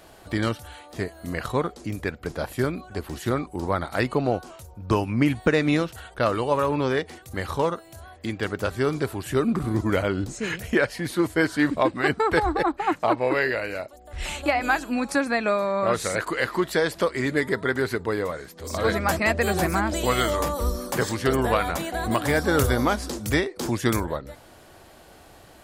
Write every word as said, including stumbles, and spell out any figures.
Dice, mejor interpretación de fusión urbana. Hay como dos mil premios. Claro, luego habrá uno de mejor interpretación de fusión rural. Sí. Y así sucesivamente. Vamos, venga ya. Y además muchos de los... Vamos a ver, escucha esto y dime qué premio se puede llevar esto. A pues ver. Imagínate los demás. Pues eso, de fusión urbana. Imagínate los demás de fusión urbana.